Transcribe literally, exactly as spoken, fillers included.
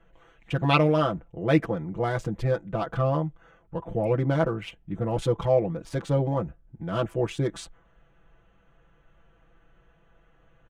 Check them out online, lakeland glass and tint dot com, where quality matters. You can also call them at six oh one, nine four six,